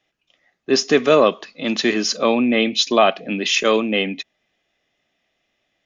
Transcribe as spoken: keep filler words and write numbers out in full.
This developed into his own name slot in the show named